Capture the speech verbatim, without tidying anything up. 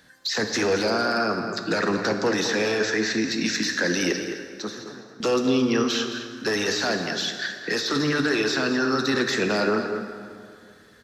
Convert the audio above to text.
Se activó la, la ruta por I C F y, y Fiscalía. Entonces, dos niños de diez años. Estos niños de diez años nos direccionaron